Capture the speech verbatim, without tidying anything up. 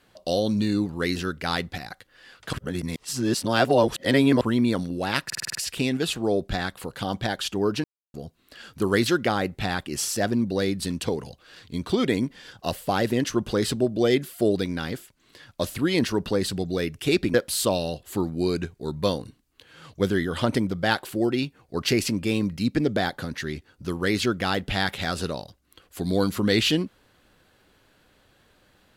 all new Razor Guide Pack. This level and a premium wax canvas roll pack for compact storage and travel. The Razor Guide Pack is seven blades in total, including a five inch replaceable blade folding knife, a three inch replaceable blade caping tip saw for wood or bone. Whether you're hunting the back forty or chasing game deep in the backcountry, the Razor Guide Pack has it all. For more information,